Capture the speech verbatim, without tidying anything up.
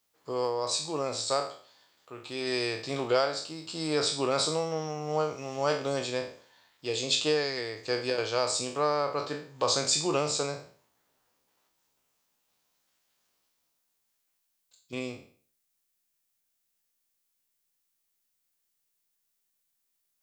ó, a segurança, sabe? Porque tem lugares que, que a segurança não, não, não é, não é grande, né? E a gente quer, quer viajar assim pra, pra ter bastante segurança, né? Sim.